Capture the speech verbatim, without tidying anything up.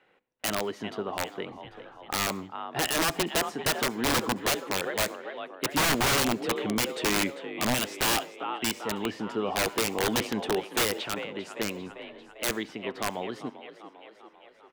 and I'll listen to the whole thing. Um, and I think that's that's a really good rate for it. Like, if you're willing to commit to, I'm going to start this and listen to the whole thing, or listen to a fair chunk of this thing every single time I listen,